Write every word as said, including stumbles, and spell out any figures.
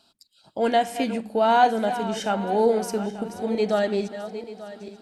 On a fait du quad, on a fait du chameau, on s'est beaucoup promené dans la maison.